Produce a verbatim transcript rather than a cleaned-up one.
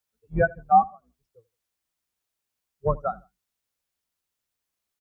You have to knock on it just one time.